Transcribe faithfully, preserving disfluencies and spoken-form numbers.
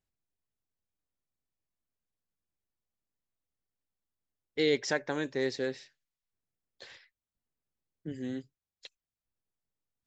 Exactamente, eso es. Ujú.